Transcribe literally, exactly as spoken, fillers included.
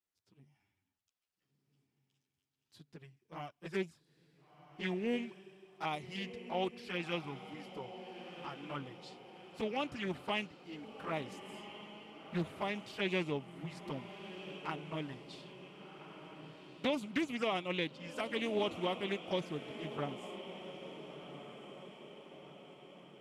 three, two, three. Uh, it says, in whom are hid all treasures of wisdom and knowledge. So one thing you find in Christ, you find treasures of wisdom and knowledge. Those, this wisdom and knowledge is actually what will actually cause your deliverance.